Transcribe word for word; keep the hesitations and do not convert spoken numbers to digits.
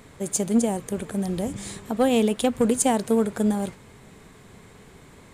വെച്ചതും ചേർത്ത് കൊടുക്കുന്നുണ്ട്. അപ്പോൾ ഏലക്ക പൊടി ചേർത്ത് കൊടുക്കുന്നവർ